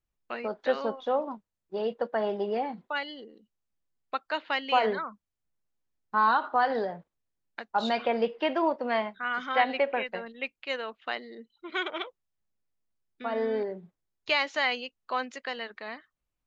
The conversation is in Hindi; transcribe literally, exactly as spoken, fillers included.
वही सोचो तो। सोचो, यही तो पहेली है। फल। पक्का फल ही है फल। ना? हाँ फल। अब मैं अच्छा। क्या लिख के दूं तुम्हें हाँ हाँ, स्टैम्प लिख पेपर के पे? दो, लिख के दो, फल। हम्म, फल। कैसा है ये, कौन से कलर का है?